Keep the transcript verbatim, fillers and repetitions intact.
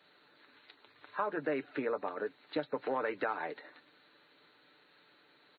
How did they feel about it just before they died?